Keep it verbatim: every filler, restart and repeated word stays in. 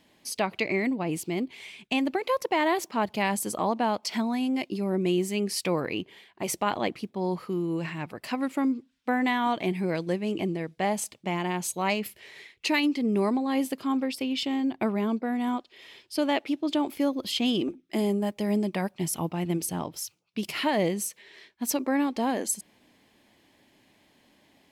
It's Doctor Erin Weisman, and the Burnt Out to Badass podcast is all about telling your amazing story. I spotlight people who have recovered from burnout and who are living in their best badass life, trying to normalize the conversation around burnout so that people don't feel shame and that they're in the darkness all by themselves, because that's what burnout does.